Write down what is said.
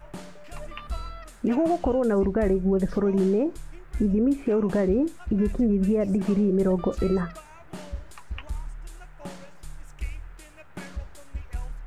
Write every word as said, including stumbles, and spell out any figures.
Nĩguo gũkorwo na ũrugarĩ guothe bũrũri-inĩ, ithimi cia ũrugarĩ igĩkinyithia digirii mĩrongo ĩna.